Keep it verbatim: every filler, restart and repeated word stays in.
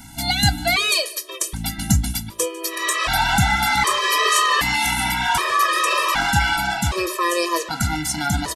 New Friday has become synonymous